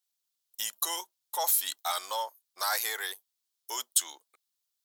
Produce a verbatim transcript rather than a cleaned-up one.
iko kọfị anọ n'ahịrị otu